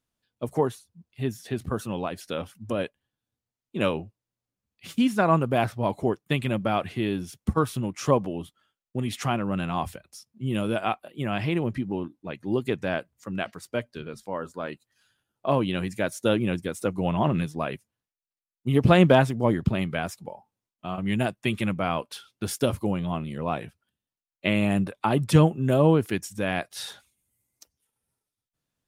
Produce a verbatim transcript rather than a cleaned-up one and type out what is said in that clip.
of course, his his personal life stuff, but you know, he's not on the basketball court thinking about his personal troubles when he's trying to run an offense. You know, that, I, you know, I hate it when people like look at that from that perspective, as far as like, oh, you know, he's got stuff, you know, he's got stuff going on in his life. When you're playing basketball, you're playing basketball. Um, you're not thinking about the stuff going on in your life. And I don't know if it's that,